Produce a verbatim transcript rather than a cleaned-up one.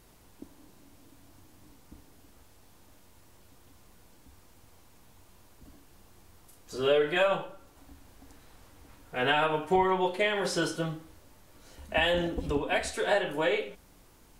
So there we go. I now have a portable camera system. And the extra added weight